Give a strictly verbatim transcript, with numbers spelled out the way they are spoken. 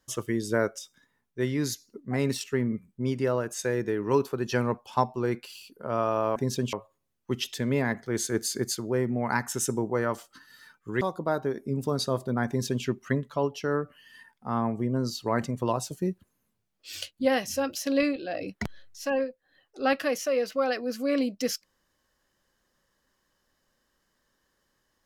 philosophy is that they use mainstream media, let's say. They wrote for the general public, uh, which to me, at least, it's it's a way more accessible way of re- talk about the influence of the nineteenth century print culture, uh, women's writing philosophy. Yes, absolutely. So, like I say as well, it was really dis-